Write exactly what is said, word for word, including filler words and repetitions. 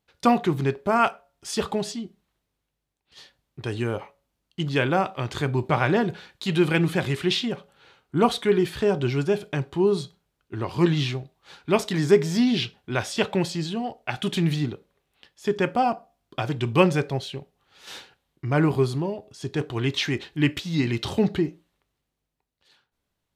tant que vous n'êtes pas circoncis. D'ailleurs, il y a là un très beau parallèle qui devrait nous faire réfléchir. Lorsque les frères de Joseph imposent leur religion, lorsqu'ils exigent la circoncision à toute une ville, c'était pas avec de bonnes intentions. Malheureusement, c'était pour les tuer, les piller, les tromper.